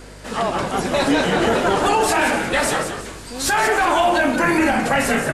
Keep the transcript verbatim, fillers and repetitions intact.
Oh. Yes, sir. Send them home and bring me the present.